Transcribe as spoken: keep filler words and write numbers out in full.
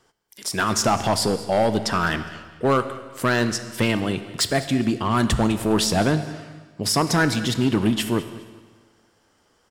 It's nonstop hustle all the time. Work, friends, family expect you to be on twenty-four seven. Well, sometimes you just need to reach for